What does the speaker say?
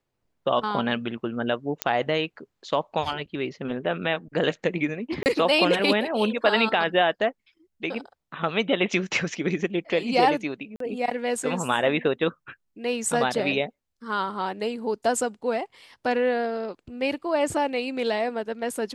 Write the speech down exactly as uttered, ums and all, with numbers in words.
Soft हाँ। Corner बिल्कुल, मतलब वो फायदा एक सॉफ्ट कॉर्नर की वजह से मिलता है। मैं गलत तरीके से नहीं, सॉफ्ट नहीं कॉर्नर वो है ना, नहीं। उनके पता नहीं कहाँ हाँ। से आता है, लेकिन हमें जेलेसी होती है उसकी वजह से, लिटरली यार, जेलेसी होती है कि भाई यार वैसे तुम हमारा स- भी सोचो, नहीं, सच हमारा है। भी है। हाँ हाँ, नहीं होता सबको है। पर अ, मेरे को ऐसा नहीं मिला है, मतलब मैं सच